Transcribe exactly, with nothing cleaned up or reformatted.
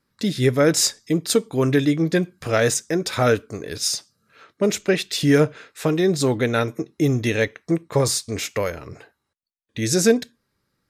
die jeweils im zugrunde liegenden Preis enthalten ist. Man spricht hier von den sogenannten indirekten Kostensteuern. Diese sind